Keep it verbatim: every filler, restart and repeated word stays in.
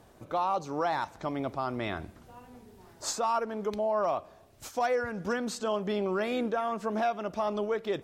God's wrath coming upon man. Sodom and Gomorrah. Fire and brimstone being rained down from heaven upon the wicked.